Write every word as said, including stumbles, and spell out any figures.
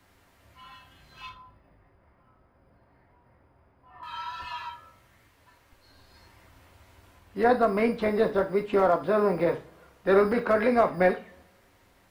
Here the main changes that which you are observing here. There will be curdling of milk.